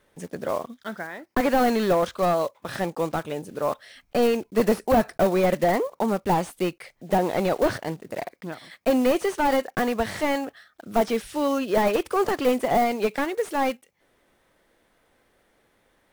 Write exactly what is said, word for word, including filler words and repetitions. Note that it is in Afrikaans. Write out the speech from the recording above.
te dra. Okay. Ek het al in die laerskool begin kontaklense dra. En dit is ook 'n weird ding om 'n plastiek ding in jou oog in te trek. Ja. En net soos wat dit aan die begin, wat jy voel, jy het kontaklense in, jy kan nie besluit